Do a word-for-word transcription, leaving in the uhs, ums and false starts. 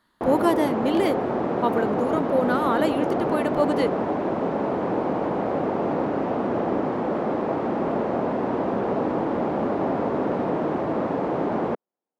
போகாத, நில்லு. அவ்வளவு தூரம் போனா அலை இழுத்துட்டு போயிட போகுது.